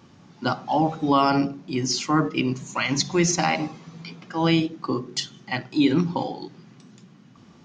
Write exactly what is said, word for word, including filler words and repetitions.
The ortolan is served in French cuisine, typically cooked and eaten whole.